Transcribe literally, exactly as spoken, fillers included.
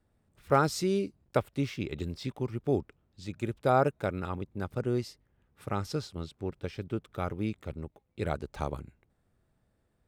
فرانسیسی تفتیشی ایجنسی کوٚر رپورٹ زِ گرفتار کرنہٕ آمٕتۍ نفر ٲسۍ فرانسس منٛز پُرتشدُد کاروٲیی کرنُک ارادٕ تھاوان۔